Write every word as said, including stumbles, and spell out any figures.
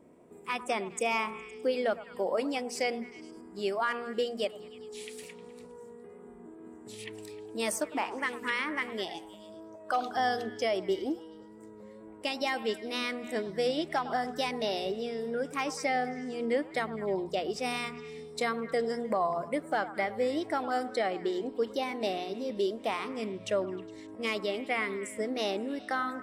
A Chành Cha, quy luật của nhân sinh, Diệu Anh biên dịch. Nhà xuất bản Văn hóa Văn nghệ. Công ơn trời biển. Ca dao Việt Nam thường ví công ơn cha mẹ như núi Thái Sơn, như nước trong nguồn chảy ra. Trong Tương Ưng Bộ, Đức Phật đã ví công ơn trời biển của cha mẹ như biển cả nghìn trùng. Ngài giảng rằng sữa mẹ nuôi con